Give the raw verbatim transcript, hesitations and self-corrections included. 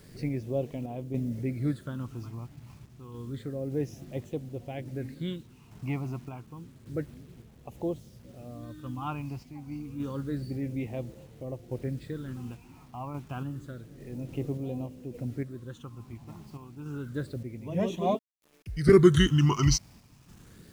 watching his work, and I've been a big huge fan of his work. So we should always accept the fact that he gave us a platform. But of course, uh, from our industry, we, we always believe we have a lot of potential, and our talents are you know, capable enough to compete with the rest of the people. So this is a, just a beginning. ಇದರ ಬಗ್ಗೆ ನಿಮ್ಮ